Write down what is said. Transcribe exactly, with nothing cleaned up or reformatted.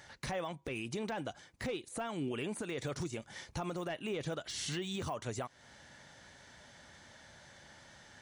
开往北京站的 K 三五零次列车出行，他们都在列车的十一号车厢。